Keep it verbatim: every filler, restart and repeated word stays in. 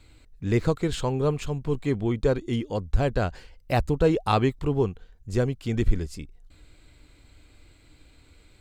লেখকের সংগ্রাম সম্পর্কে বইটার এই অধ্যায়টা এতটাই আবেগপ্রবণ যে আমি কেঁদে ফেলেছি।